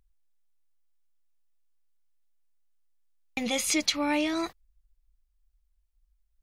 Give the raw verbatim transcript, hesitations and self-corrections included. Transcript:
In this tutorial,